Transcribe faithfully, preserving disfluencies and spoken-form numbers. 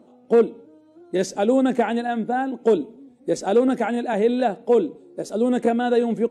قل يسألونك عن الأنفال قل يسألونك عن الأهلة قل يسألونك ماذا ينفقون